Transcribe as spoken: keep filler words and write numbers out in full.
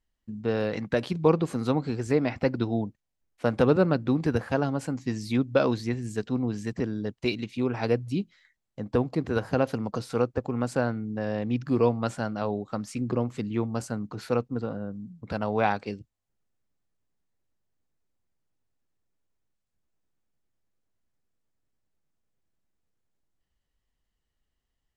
ب... انت اكيد برضو في نظامك الغذائي محتاج دهون. فانت بدل ما الدهون تدخلها مثلا في الزيوت بقى، وزيت الزيتون والزيت اللي بتقلي فيه والحاجات دي، انت ممكن تدخلها في المكسرات. تاكل مثلا آه، مية جرام مثلا او خمسين جرام في اليوم مثلا مكسرات مت... متنوعة كده.